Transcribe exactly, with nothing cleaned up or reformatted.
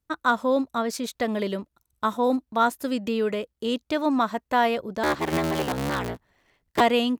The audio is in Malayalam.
അഹോം അവശിഷ്ടങ്ങളിലും അഹോം വാസ്തുവിദ്യയുടെ ഏറ്റവും മഹത്തായ ഉദാഹരണങ്ങളിലൊന്നാണ് കരേങ്